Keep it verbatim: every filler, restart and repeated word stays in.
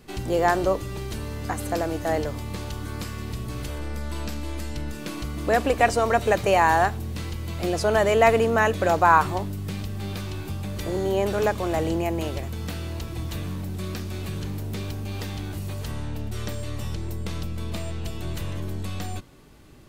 llegando hasta la mitad del ojo. Voy a aplicar sombra plateada en la zona del lagrimal, pero abajo, uniéndola con la línea negra.